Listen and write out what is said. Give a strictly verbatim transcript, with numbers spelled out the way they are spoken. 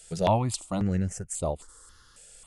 was always friendliness itself.